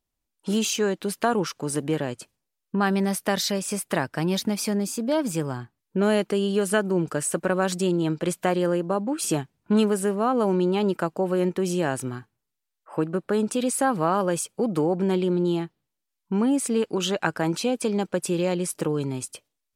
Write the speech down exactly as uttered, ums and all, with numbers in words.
Еще эту старушку забирать. Мамина старшая сестра, конечно, все на себя взяла, но эта ее задумка с сопровождением престарелой бабуси не вызывала у меня никакого энтузиазма. Хоть бы поинтересовалась, удобно ли мне. Мысли уже окончательно потеряли стройность.